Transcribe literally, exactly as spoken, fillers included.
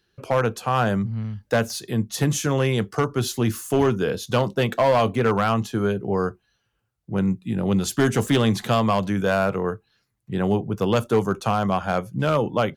part of time mm-hmm. that's intentionally and purposely for this. Don't think, oh, I'll get around to it, or when, you know, when the spiritual feelings come, I'll do that, or, you know, with the leftover time I'll have. No, like